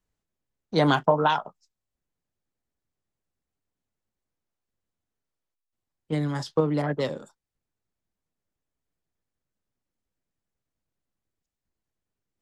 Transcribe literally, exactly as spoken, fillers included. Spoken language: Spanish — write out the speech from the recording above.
Y es más poblado. Y el más poblado.